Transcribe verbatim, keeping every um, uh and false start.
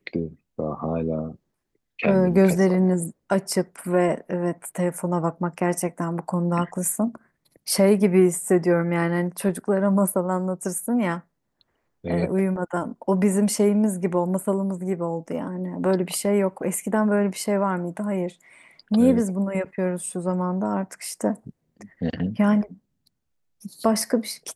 Daha hala Ee, kendimi kasar. Gözleriniz açıp ve evet telefona bakmak gerçekten bu konuda haklısın. Şey gibi hissediyorum yani hani çocuklara masal anlatırsın ya e, Evet. uyumadan. O bizim şeyimiz gibi o masalımız gibi oldu yani. Böyle bir şey yok. Eskiden böyle bir şey var mıydı? Hayır. Niye Evet. biz bunu yapıyoruz şu zamanda? Artık işte Hı hı. yani başka bir şey.